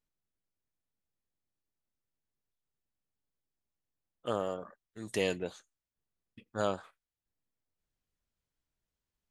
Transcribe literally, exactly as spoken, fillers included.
Ah, entendo. Ah,